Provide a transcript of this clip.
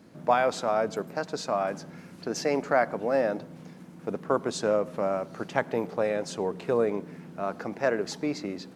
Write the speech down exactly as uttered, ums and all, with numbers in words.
biocides or pesticides to the same tract of land for the purpose of uh, protecting plants or killing uh, competitive species.